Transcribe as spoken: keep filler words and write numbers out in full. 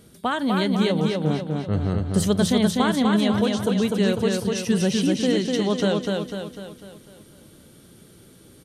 парнем, парнем я девушка. девушка. Ага. То есть в отношениях с парнем мне хочется быть, хочется чуть-чуть защиты, чего-то.